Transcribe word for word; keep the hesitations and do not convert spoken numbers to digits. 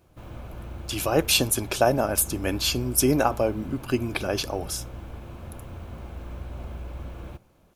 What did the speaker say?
Die Weibchen sind kleiner als die Männchen, sehen aber im Übrigen gleich aus.